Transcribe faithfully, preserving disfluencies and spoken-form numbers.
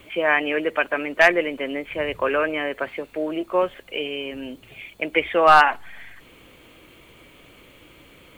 A nivel departamental de la Intendencia de Colonia de Paseos Públicos eh, empezó a